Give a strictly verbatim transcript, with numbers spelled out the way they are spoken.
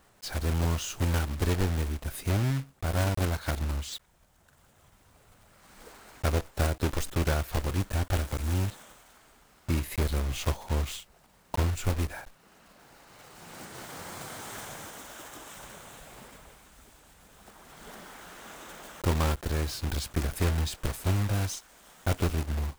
haremos una breve meditación para relajarnos. Adopta tu postura favorita para dormir y cierra los ojos con suavidad. Toma tres respiraciones profundas a tu ritmo.